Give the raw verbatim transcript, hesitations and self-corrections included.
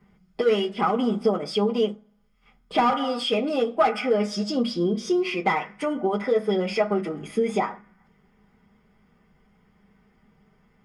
对条例做了修订。条例全面贯彻习近平新时代中国特色社会主义思想。